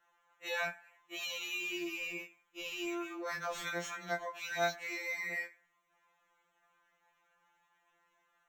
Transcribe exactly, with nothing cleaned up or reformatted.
Y, y bueno, si es la comida que